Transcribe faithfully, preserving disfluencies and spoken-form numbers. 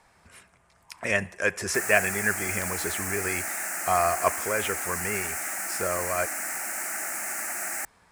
And uh, to sit down and interview him was just really uh, a pleasure for me. So. Uh,